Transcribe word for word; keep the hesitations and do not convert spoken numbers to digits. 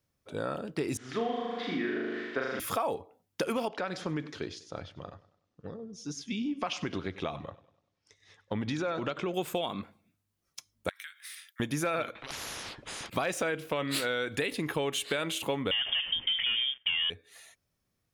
Ja, der ist so subtil, dass die Frau da überhaupt gar nichts von mitkriegt, sag ich mal. Ja, das ist wie Waschmittelreklame. Und mit dieser oder Chloroform. Danke. Mit dieser Weisheit von äh, Dating-Coach Bernd Stromberg